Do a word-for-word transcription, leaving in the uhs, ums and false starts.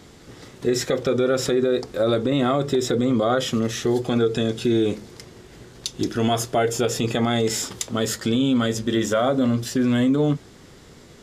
Esse captador, a saída ela é bem alta e esse é bem baixo. No show, quando eu tenho que ir para umas partes assim que é mais, mais clean, mais brisado, eu não preciso nem de um,